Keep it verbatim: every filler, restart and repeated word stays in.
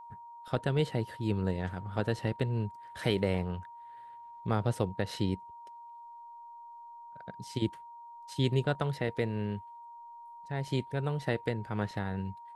เขาจะไม่ใช้ครีมเลยอะครับเขาจะใช้เป็นไข่แดงมาผสมกับชีสชีสชีสนี่ก็ต้องใช้เป็นใช่ชีสก็ต้องใช้เป็นพาร์มาจาน